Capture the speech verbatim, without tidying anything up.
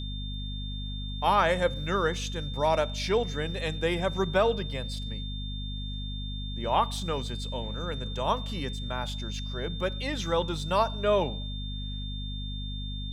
I have nourished and brought up children, and they have rebelled against me. The ox knows its owner, and the donkey its master's crib, but Israel does not know.